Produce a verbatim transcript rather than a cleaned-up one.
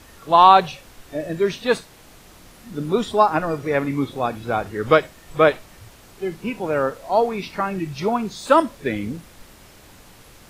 lodge, and, and there's just the moose lodge. I don't know if we have any moose lodges out here, but but there are people that are always trying to join something